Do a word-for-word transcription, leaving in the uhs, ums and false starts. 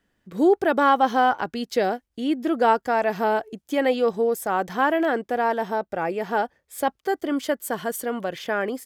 भूप्रभावः अपि च ईदृगाकारः इत्यनयोः साधारण अन्तरालः प्रायः सप्तत्रिंशत्सहस्रं वर्षाणि